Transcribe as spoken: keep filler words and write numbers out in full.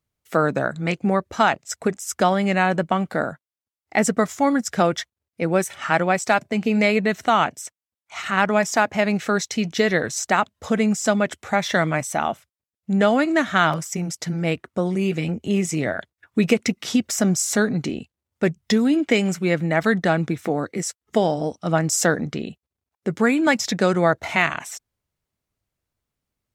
further, make more putts, quit sculling it out of the bunker. As a performance coach, it was, how do I stop thinking negative thoughts? How do I stop having first tee jitters? Stop putting so much pressure on myself. Knowing the how seems to make believing easier. We get to keep some certainty, but doing things we have never done before is full of uncertainty. The brain likes to go to our past.